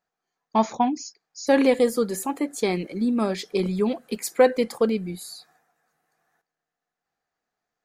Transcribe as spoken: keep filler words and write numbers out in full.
En France, seuls les réseaux de Saint-Étienne, Limoges et Lyon exploitent des trolleybus.